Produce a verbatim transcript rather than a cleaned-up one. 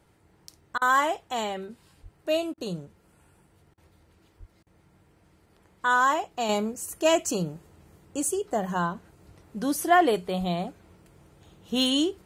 I am painting. I am sketching. इसी तरह दूसरा लेते हैं. He